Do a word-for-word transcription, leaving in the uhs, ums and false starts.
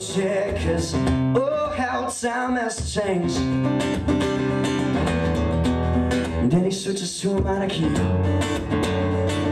Yeah, 'cause oh, how time has changed. And then he switches to a monarchy.